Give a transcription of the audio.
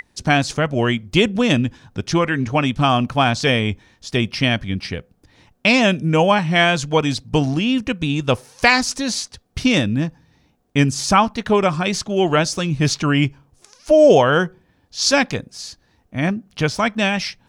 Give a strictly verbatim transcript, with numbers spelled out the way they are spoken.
this past February did win the two hundred twenty pound Class A state championship. And Noah has what is believed to be the fastest pin in South Dakota high school wrestling history, four seconds. And just like Nash,